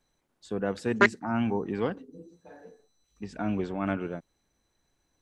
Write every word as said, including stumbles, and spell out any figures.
So they've said this angle is what? This angle is one hundred